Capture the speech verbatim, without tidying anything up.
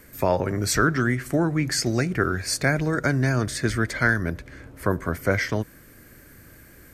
Following the surgery, four weeks later, Stadler announced his retirement from professional